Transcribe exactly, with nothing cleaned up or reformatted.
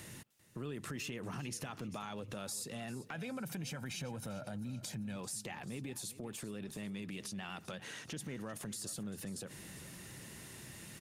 Really appreciate Ronnie stopping by with us. And I think I'm going to finish every show with a, a need-to-know stat. Maybe it's a sports-related thing, maybe it's not, but just made reference to some of the things that